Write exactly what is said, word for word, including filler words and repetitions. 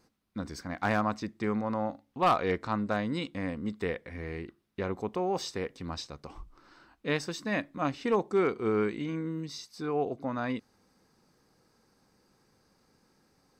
なんていうんですかね、過ちっていうものは、えー、寛大に、えー、見て、えー、やることをしてきましたと。えー、そして、まあ、広く陰湿を行い、